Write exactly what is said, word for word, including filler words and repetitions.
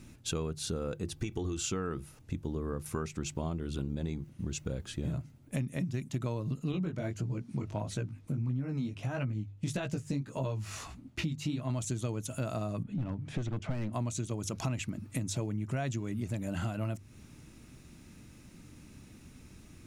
So it's uh, it's people who serve, people who are first responders in many respects, yeah. yeah. And and to, to go a little bit back to what, what Paul said, when, when you're in the academy, you start to think of P T almost as though it's, uh, you know, physical training almost as though it's a punishment. And so when you graduate, you're thinking, oh, I don't have